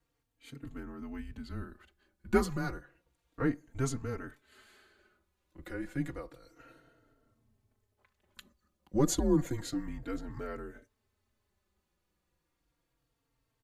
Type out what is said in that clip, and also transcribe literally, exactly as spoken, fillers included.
should have been or the way you deserved. It doesn't matter, right? It doesn't matter. Okay, think about that. What someone thinks of me doesn't matter